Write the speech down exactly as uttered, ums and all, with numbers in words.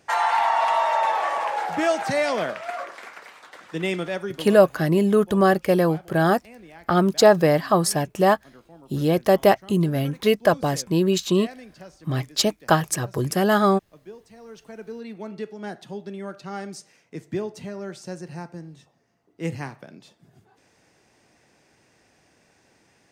लोकांनी लुटमार केल्या उपरांत आमच्या वॅरहावसांतल्या येता त्या इन्व्हेंटरी तपासणेविशीं मातशें काचाबूल जालां हांव.